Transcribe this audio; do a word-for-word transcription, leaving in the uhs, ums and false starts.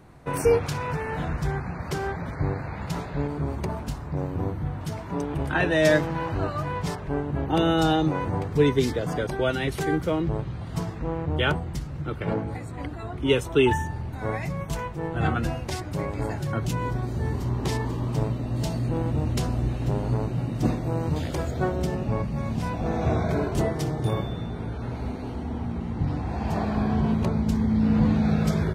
Hi there. Um, what do you think, Gus Gus? One ice cream cone? Yeah? Okay. Ice cream cone? Yes, please. Alright. And I'm gonna... Okay.